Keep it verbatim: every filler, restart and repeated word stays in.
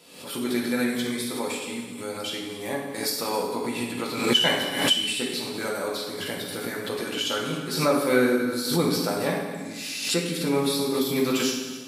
Obsługuje to jedynie największej miejscowości w naszej gminie. Jest to około pięćdziesiąt procent mieszkańców. Czyli ścieki są zbierane od mieszkańców, trafiają do tej oczyszczalni. Jest ona w złym stanie. Ścieki w tym momencie są po prostu nie do